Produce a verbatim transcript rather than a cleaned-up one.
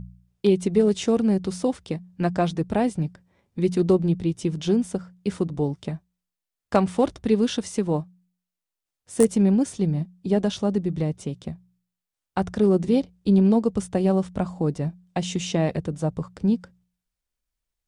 И эти бело-черные тусовки на каждый праздник, ведь удобнее прийти в джинсах и футболке. Комфорт превыше всего. С этими мыслями я дошла до библиотеки. Открыла дверь и немного постояла в проходе, ощущая этот запах книг.